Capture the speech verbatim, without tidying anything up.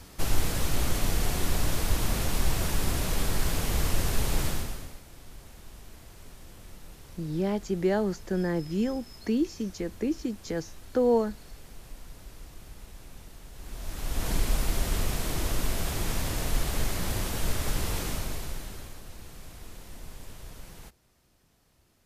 Я тебя установил тысяча тысяча сто.